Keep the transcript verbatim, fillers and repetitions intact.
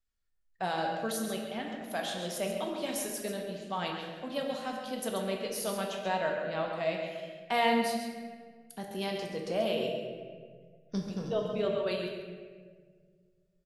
uh, personally and professionally, saying, oh, yes, it's going to be fine. Oh, yeah, we'll have kids. It'll make it so much better. Yeah, okay. And at the end of the day, you still feel the way you